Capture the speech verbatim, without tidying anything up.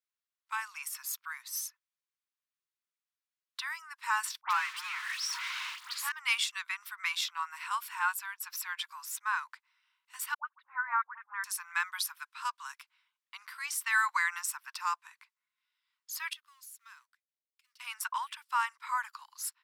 by Lisa Spruce. During the past five years, dissemination of information on the health hazards of surgical smoke has helped perioperative nurses and members of the public increase their awareness of the topic. Surgical smoke contains ultrafine particles